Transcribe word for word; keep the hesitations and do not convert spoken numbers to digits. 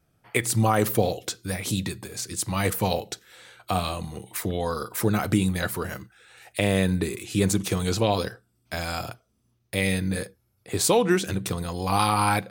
it's my fault that he did this. It's my fault um, for for not being there for him. And he ends up killing his father. Uh, and his soldiers end up killing a lot